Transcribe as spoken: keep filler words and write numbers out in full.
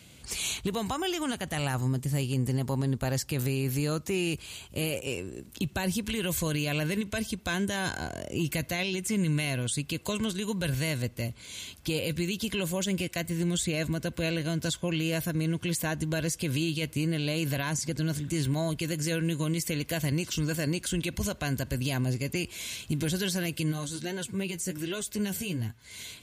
Λοιπόν, πάμε λίγο να καταλάβουμε τι θα γίνει την επόμενη Παρασκευή, διότι ε, ε, υπάρχει πληροφορία, αλλά δεν υπάρχει πάντα η κατάλληλη έτσι ενημέρωση και ο κόσμος λίγο μπερδεύεται. Και επειδή κυκλοφόρησαν και κάτι δημοσιεύματα που έλεγαν ότι τα σχολεία θα μείνουν κλειστά την Παρασκευή, γιατί είναι, λέει, δράση για τον αθλητισμό και δεν ξέρουν οι γονείς τελικά θα ανοίξουν, δεν θα ανοίξουν και πού θα πάνε τα παιδιά μας. Γιατί οι περισσότερες ανακοινώσεις λένε, ας πούμε, για τις εκδηλώσεις στην Αθήνα.